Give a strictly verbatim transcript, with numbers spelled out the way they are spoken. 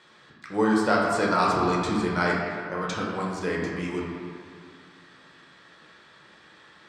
Warriors staff would stay in the hospital late Tuesday night and return Wednesday to be with